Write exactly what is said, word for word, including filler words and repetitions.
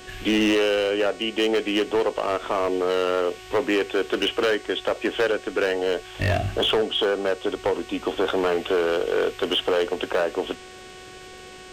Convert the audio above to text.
die, uh, ja, die dingen die het dorp aangaan uh, probeert uh, te bespreken, een stapje verder te brengen. Ja. En soms uh, met de politiek of de gemeente uh, te bespreken om te kijken of het